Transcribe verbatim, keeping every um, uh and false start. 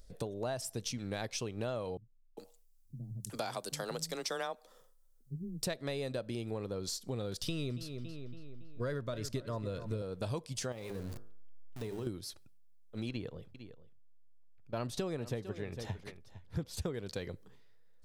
the less that you actually know about how the tournament's going to turn out. Tech may end up being one of those one of those teams where everybody's getting on the, the, the Hokie train and they lose immediately. But I'm still going to take Virginia Tech. I'm still going to take them.